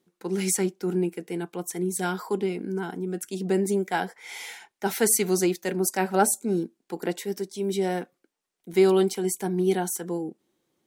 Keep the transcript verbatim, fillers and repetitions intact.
podlejzají turnikety na placený záchody na německých benzínkách, kafe si vozejí v termoskách vlastní. Pokračuje to tím, že violončelista Míra sebou